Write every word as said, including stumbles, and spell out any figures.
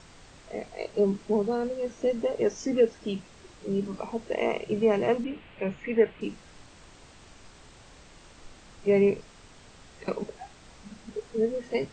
موضوع أنيميا الصيف ده يصيب يا تخيب، يعني ببقى حاطة ايدي على قلبي يصيب يا تخيب، يعني بس لازم